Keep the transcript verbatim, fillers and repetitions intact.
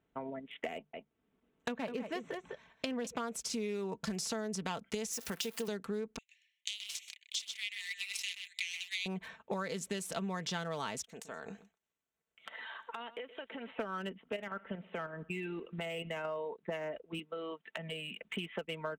on Wednesday. Okay. okay. Is this, this in response to concerns about this particular group, or is this a more generalized concern? Uh, it's a concern. It's been our concern. You may know that we moved a new piece of emergency